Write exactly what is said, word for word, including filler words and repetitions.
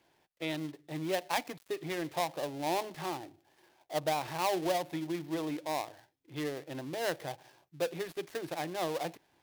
And, and yet I could sit here and talk a long time about how wealthy we really are here in America. But here's the truth. I know I,